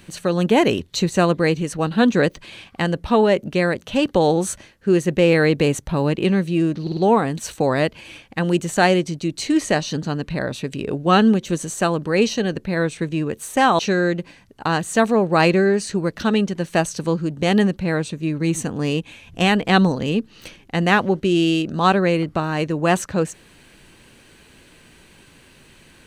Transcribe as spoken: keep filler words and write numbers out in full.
Ferlinghetti to celebrate his one hundredth. And the poet Garrett Caples, who is a Bay Area-based poet, interviewed Lawrence for it. And we decided to do two sessions on the Paris Review. One, which was a celebration of the Paris Review itself, featured uh, several writers who were coming to the festival who'd been in the Paris Review recently, and Emily. And that will be moderated by the West Coast